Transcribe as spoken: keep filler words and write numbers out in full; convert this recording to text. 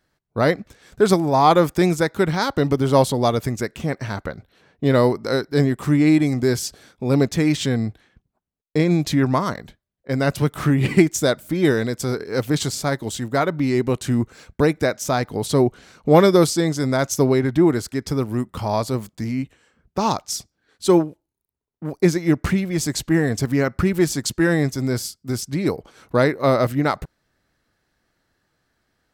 right? There's a lot of things that could happen, but there's also a lot of things that can't happen, you know, and you're creating this limitation into your mind. And that's what creates that fear. And it's a, a vicious cycle. So you've got to be able to break that cycle. So one of those things, and that's the way to do it, is get to the root cause of the thoughts. So is it your previous experience? Have you had previous experience in this, this deal, right? Uh, of you not